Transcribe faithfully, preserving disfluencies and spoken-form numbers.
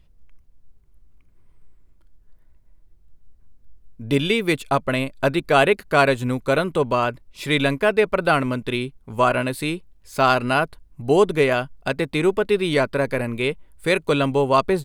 ਦਿੱਲੀ ਵਿੱਚ ਆਪਣੇ ਅਧਿਕਾਰਿਕ ਕਾਰਜ ਨੂੰ ਕਰਨ ਤੋਂ ਬਾਅਦ, ਸ਼੍ਰੀਲੰਕਾ ਦੇ ਪ੍ਰਧਾਨ ਮੰਤਰੀ ਵਾਰਾਣਸੀ, ਸਾਰਨਾਥ, ਬੋਧ ਗਯਾ ਅਤੇ ਤਿਰੂਪਤੀ ਦੀ ਯਾਤਰਾ ਕਰਨਗੇ, ਫਿਰ ਕੋਲੰਬੋ ਵਾਪਿਸ ਜਾਣਗੇ।